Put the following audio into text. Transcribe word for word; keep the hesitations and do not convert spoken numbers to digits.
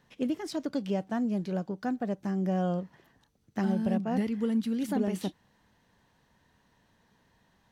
Ini kan suatu kegiatan yang dilakukan pada tanggal tanggal uh, berapa? Dari bulan Juli sampai bulan...